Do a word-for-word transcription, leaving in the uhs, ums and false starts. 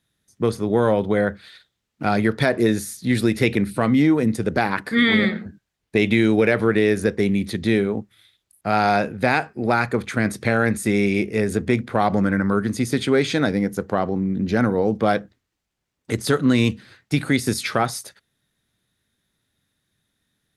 most of the world, where uh, your pet is usually taken from you into the back, mm. where they do whatever it is that they need to do. Uh, that lack of transparency is a big problem in an emergency situation. I think it's a problem in general, but it certainly decreases trust.